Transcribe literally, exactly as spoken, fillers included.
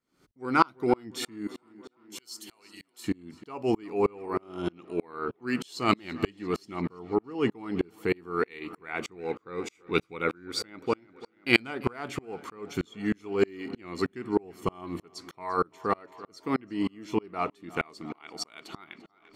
we're not going to just tell you to double the oil run or reach some ambiguous number. We're really going to favor a gradual approach with whatever you're sampling. And that gradual approach is usually, you know, as a good rule of thumb, if it's a car or truck, it's going to be usually about two thousand miles at a time.